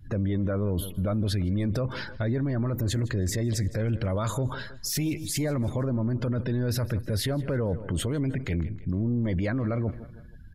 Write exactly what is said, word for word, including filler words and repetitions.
también dado, dando seguimiento. Ayer me llamó la atención lo que decía ahí el secretario del Trabajo. Sí, sí, a lo mejor de momento no ha tenido esa afectación, pero pues obviamente que en un mediano, largo